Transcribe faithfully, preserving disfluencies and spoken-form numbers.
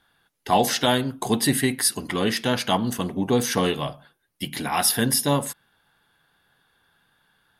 Taufstein, Kruzifix und Leuchter stammen von Rudolf Scheurer, die Glasfenster